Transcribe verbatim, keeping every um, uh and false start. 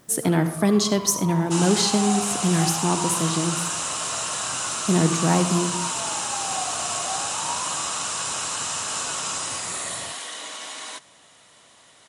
in our friendships, in our emotions, in our small decisions, in our driving.